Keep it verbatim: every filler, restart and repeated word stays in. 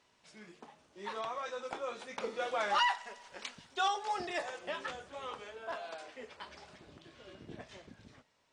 ìlọ abájọ tó bí lọ sí kí n jẹ́ gbà yẹn. jọ mú ni.